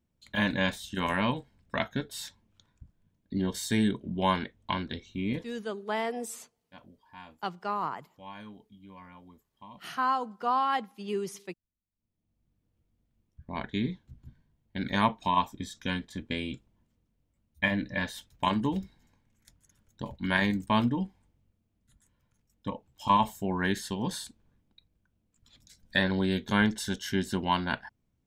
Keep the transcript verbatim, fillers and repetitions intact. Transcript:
NSURL brackets, and you'll see one under here. Through the lens that will have of God. File U R L with path. How God views forgiveness. Right here. And our path is going to be nsbundle dot main bundle dot path for resource, and we are going to choose the one that